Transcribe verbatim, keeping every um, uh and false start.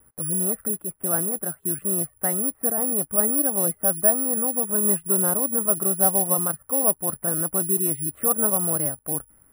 В нескольких километрах южнее станицы ранее планировалось создание нового международного грузового морского порта на побережье Черного моря. Порт